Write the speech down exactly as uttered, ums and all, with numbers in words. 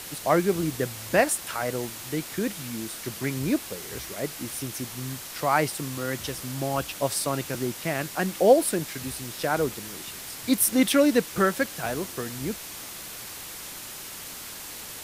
is arguably the best title they could use to bring new players, right? It, since it tries to merge as much of Sonic as they can, and also introducing Shadow Generations. It's literally the perfect title for a new